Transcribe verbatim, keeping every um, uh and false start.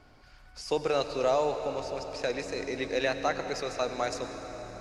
Sobrenatural, como eu sou um especialista, ele, ele ataca a pessoa que sabe mais sobre